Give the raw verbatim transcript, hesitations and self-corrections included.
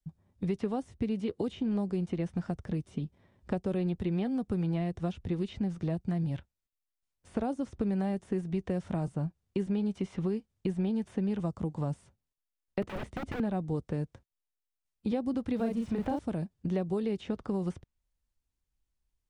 Ведь у вас впереди очень много интересных открытий, которые непременно поменяют ваш привычный взгляд на мир. Сразу вспоминается избитая фраза «Изменитесь вы, изменится мир вокруг вас». Это действительно работает. Я буду приводить метафоры для более четкого восприятия.